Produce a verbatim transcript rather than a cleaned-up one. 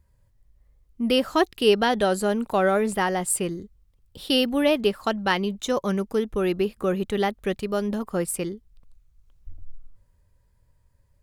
দেশত কেইবা ডজন কৰৰ জাল আছিল, সেইবোৰে দেশত বাণিজ্য অনুকূল পৰিৱেশ গঢ়ি তোলাত প্ৰতিবন্ধক হৈছিল।